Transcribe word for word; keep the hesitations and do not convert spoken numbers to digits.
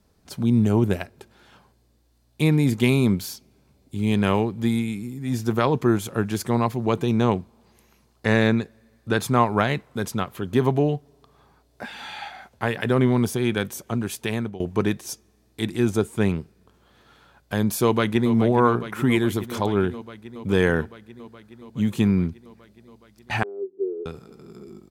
So we know that. In these games, you know, the these developers are just going off of what they know. And that's not right. That's not forgivable. I, I don't even want to say that's understandable, but it's it is a thing. And so by getting more creators of color there, you can have